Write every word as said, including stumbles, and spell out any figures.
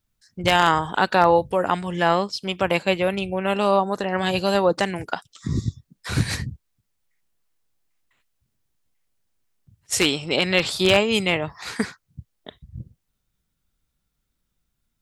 Ya acabó por ambos lados. Mi pareja y yo, ninguno de los dos vamos a tener más hijos de vuelta nunca. Sí, energía y dinero.